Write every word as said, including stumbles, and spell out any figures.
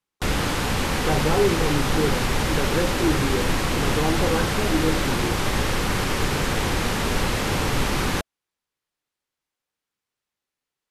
Casal entre mitgeres, de tres crugies, la planta baixa i dos pisos.